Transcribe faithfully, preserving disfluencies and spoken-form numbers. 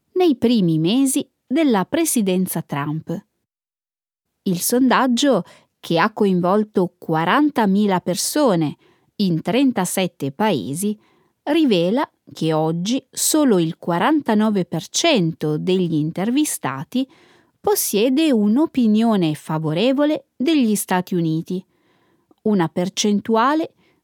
nei primi mesi della presidenza Trump. Il sondaggio, che ha coinvolto quarantamila persone in trentasette paesi, rivela che oggi solo il quarantanove per cento degli intervistati possiede un'opinione favorevole degli Stati Uniti, una percentuale